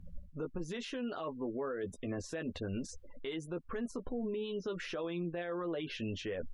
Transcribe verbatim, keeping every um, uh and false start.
The position of the words in a sentence is the principal means of showing their relationship.